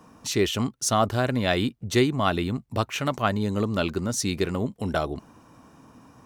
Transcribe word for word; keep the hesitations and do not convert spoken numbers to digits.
ശേഷം സാധാരണയായി ജയ് മാലയും ഭക്ഷണപാനീയങ്ങളും നൽകുന്ന സ്വീകരണവും ഉണ്ടാകും.